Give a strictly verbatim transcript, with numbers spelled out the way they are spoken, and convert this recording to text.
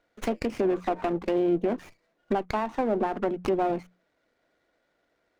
sé que se desata entre ellos, la casa del árbol queda